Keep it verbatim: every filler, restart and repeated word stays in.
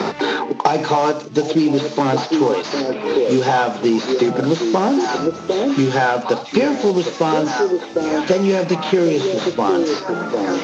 I call it the three response choice. You have the stupid response, you have the fearful response, then you have the curious response.